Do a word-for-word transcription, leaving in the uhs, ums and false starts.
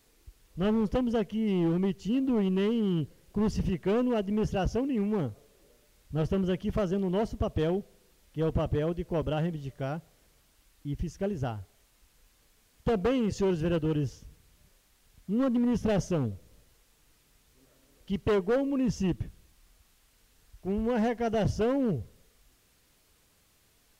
Nós não estamos aqui omitindo e nem crucificando administração nenhuma. Nós estamos aqui fazendo o nosso papel, que é o papel de cobrar, reivindicar e fiscalizar. Também, senhores vereadores, uma administração que pegou o município com uma arrecadação